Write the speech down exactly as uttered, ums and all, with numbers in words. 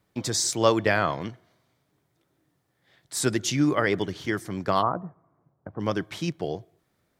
to slow down so that you are able to hear from God and from other people